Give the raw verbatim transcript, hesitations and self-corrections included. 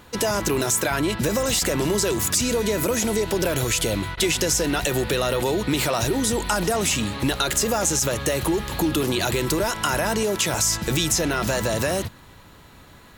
Teátru na Stráni ve Valašském muzeu v přírodě v Rožnově pod Radhoštěm. Těšte se na Evu Pilarovou, Michala Hrůzu a další. Na akci vás zve T-klub, Kulturní agentura a Rádio Čas. Více na w w w